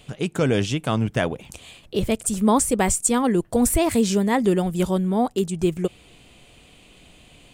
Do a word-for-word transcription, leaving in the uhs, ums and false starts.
écologique en Outaouais. Effectivement, Sébastien, le Conseil régional de l'environnement et du développement